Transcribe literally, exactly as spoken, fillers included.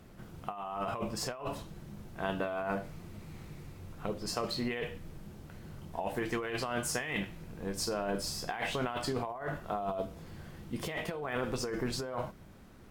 I uh, hope this helps, and uh, hope this helps you get all fifty waves on Insane. It's uh, it's actually not too hard. Uh, you can't kill Lambent Berserkers though.